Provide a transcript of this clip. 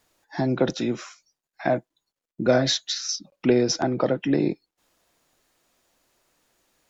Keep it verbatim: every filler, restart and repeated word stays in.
Handkerchief at Geist's place and correctly